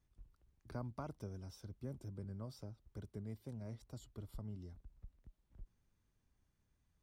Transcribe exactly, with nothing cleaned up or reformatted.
Gran parte de las serpientes venenosas pertenecen a esta superfamilia.